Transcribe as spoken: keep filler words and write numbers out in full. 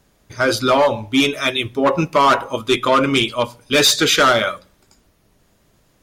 has long been an important part of the economy of Leicestershire.